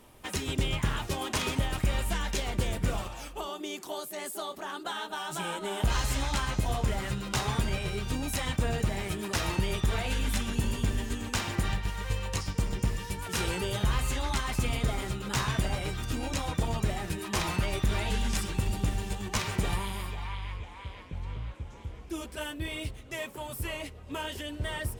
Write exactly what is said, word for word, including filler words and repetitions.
Mais avant dis-leur que ça te débloque. Au micro c'est Sopran Baba. Génération à problème, on est tous un peu dingue, on est crazy. Génération H L M avec tous nos problèmes, on est crazy. Yeah. Toute la nuit défoncée, ma jeunesse